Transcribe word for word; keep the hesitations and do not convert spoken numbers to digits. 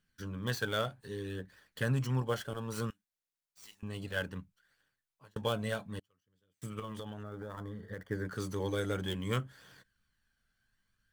düşündüm. Mesela e, kendi Cumhurbaşkanımızın zihnine girerdim. Acaba ne yapmaya çalışıyor? Mesela şu son zamanlarda hani herkesin kızdığı olaylar dönüyor.